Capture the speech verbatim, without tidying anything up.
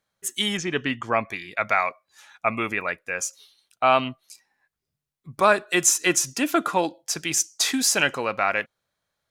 it's easy to be grumpy about a movie like this. Um, but it's it's difficult to be too cynical about it.